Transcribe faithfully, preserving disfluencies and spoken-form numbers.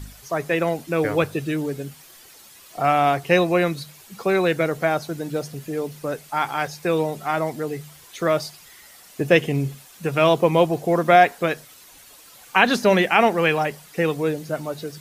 It's like they don't know yeah. what to do with him. Uh, Caleb Williams, clearly a better passer than Justin Fields, but I, I still don't, I don't really trust that they can develop a mobile quarterback. But I just don't, I don't really like Caleb Williams that much as,